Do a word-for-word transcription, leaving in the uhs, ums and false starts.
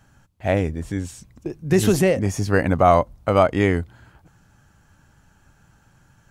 hey, this is this, this was it. This is written about about you.